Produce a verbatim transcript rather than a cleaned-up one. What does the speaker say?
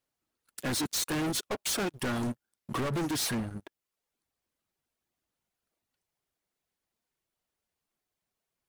as it stands upside down, grubbing the sand.